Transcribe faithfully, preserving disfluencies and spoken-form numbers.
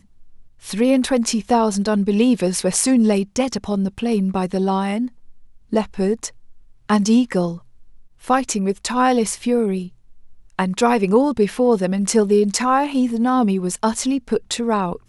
Three and twenty thousand unbelievers were soon laid dead upon the plain by the lion, leopard, and eagle, fighting with tireless fury, and driving all before them until the entire heathen army was utterly put to rout.